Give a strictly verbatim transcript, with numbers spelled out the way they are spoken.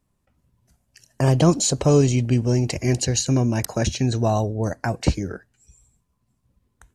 And I don't suppose you'd be willing to answer some of my questions while we're out here.